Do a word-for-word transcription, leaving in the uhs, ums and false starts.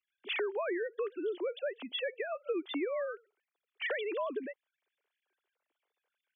Sure, while you're at both of those websites, you check out O T R Training on Demand.